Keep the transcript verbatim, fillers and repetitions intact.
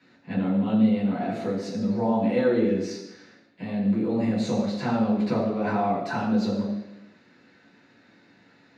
and our money and our efforts in the wrong areas, and we only have so much time. And we've talked about how our time is a